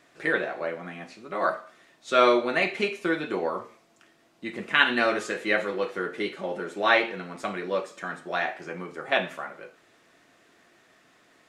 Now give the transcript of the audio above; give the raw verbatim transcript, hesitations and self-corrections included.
appear that way when they answer the door. So when they peek through the door, you can kind of notice if you ever look through a peek hole, there's light, and then when somebody looks, it turns black because they move their head in front of it.